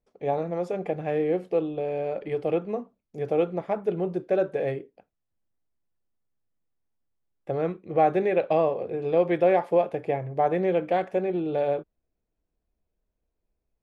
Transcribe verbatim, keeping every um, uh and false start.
يعني احنا مثلا كان هيفضل آه، يطاردنا يطاردنا حد لمدة ثلاث دقايق. تمام. بعدين ير... اه اللي هو بيضيع في وقتك يعني، بعدين يرجعك تاني ل...